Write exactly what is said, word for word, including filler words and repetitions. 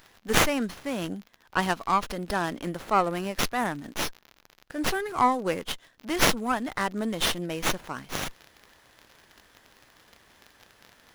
The same thing I have often done in the following experiments, concerning all which this one admonition may suffice.